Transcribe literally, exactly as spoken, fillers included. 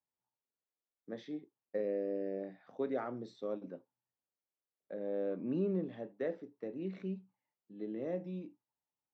ماشي، آه خد يا عم السؤال ده. آه مين الهداف التاريخي لنادي